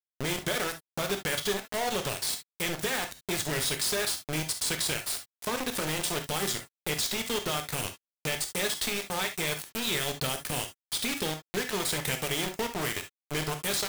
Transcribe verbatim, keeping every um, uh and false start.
made better by the best in all of us. And that is where success meets success. Find a financial advisor at Stifel dot com. That's S T I F E L dot com. Stifel, Nicholas and Company, Incorporated. Member S